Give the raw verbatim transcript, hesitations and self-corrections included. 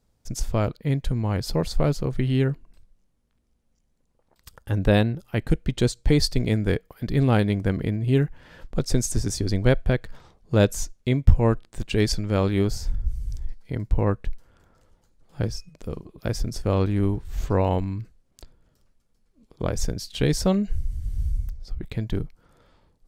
this file into my source files over here. And then I could be just pasting in the and inlining them in here, but since this is using Webpack, let's import the JSON values, import the license value from license JSON. So we can do